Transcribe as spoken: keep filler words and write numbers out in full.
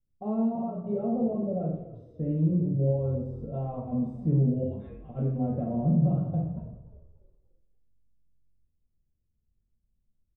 Uh, the other one that I've seen was um Civil War, and I didn't like that one either.